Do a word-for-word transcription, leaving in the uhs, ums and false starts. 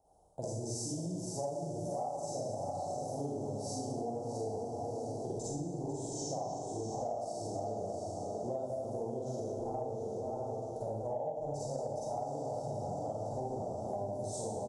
As the sea flooded the flat sand and flew seaward forward, the two hosts shocked with dust united, left the belligerent pilot, and all concerned Talia and Cobra on the sword.